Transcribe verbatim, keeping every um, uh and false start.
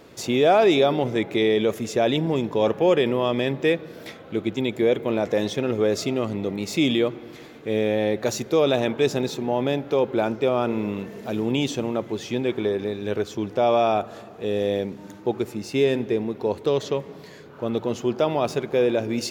Necesidad, digamos, de que el oficialismo incorpore nuevamente lo que tiene que ver con la atención a los vecinos en domicilio. Eh, casi todas las empresas en ese momento planteaban al unísono una posición de que le, le, le resultaba eh, poco eficiente, muy costoso. Cuando consultamos acerca de las visitas,